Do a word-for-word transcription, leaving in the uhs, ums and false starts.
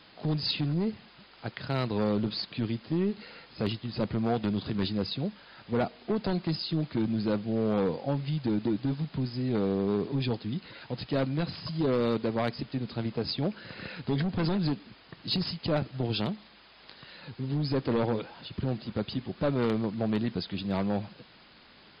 conditionnés à craindre l'obscurité? S'agit-il simplement de notre imagination? Voilà autant de questions que nous avons envie de, de, de vous poser euh, aujourd'hui. En tout cas, merci euh, d'avoir accepté notre invitation. Donc je vous présente, vous êtes Jessica Bourgin. Vous êtes alors, euh, j'ai pris mon petit papier pour pas me, m'en mêler parce que généralement